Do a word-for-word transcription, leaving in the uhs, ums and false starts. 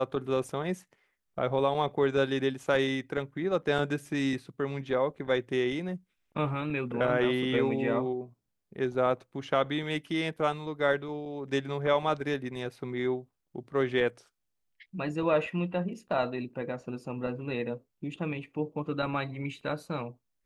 atualizações. Vai rolar um acordo ali dele sair tranquilo até antes desse Super Mundial que vai ter aí, né? Aham, meio do ano, Pra né? O aí Super Mundial. o. Exato, pro Xabi meio que entrar no lugar do dele no Real Madrid ali, né? Assumir o, o projeto. Mas eu acho muito arriscado ele pegar a seleção brasileira, justamente por conta da má administração.